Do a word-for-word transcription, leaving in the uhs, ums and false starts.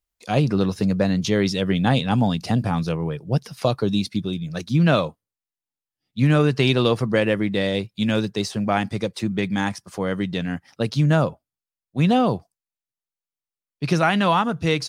I eat a little thing of Ben and Jerry's every night, and I'm only ten pounds overweight. What the fuck are these people eating? Like, you know, you know that they eat a loaf of bread every day. You know that they swing by and pick up two Big Macs before every dinner. Like, you know, we know. Because I know I'm a pig, so